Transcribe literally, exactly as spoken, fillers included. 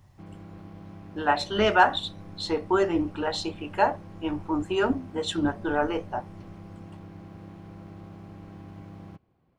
Las levas se pueden clasificar en función de su naturaleza.